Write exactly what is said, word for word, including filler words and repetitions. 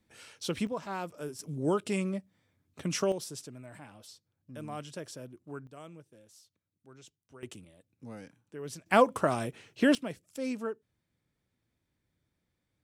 So people have a working control system in their house, mm-hmm. and Logitech said, we're done with this. We're just breaking it. Right. There was an outcry. Here's my favorite